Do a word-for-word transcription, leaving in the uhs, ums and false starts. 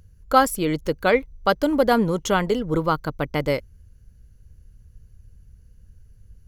Cos எழுத்துக்கள் பத்தொன்பதாம் நூற்றாண்டில் உருவாக்கப்பட்டது.